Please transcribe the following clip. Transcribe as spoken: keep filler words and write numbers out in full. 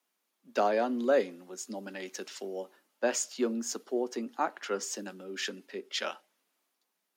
Diane Lane was nominated for Best Young Supporting Actress in a Motion Picture.